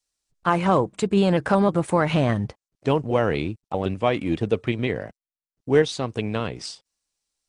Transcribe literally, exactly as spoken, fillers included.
I hope to be in a coma beforehand. Don't worry, I'll invite you to the premiere. Wear something nice.